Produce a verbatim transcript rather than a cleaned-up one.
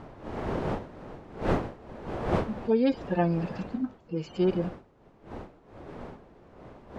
В твоей стороне пятнадцатая серия.